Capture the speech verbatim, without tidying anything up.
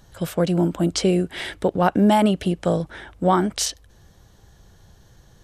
forty-one point two. But what many people want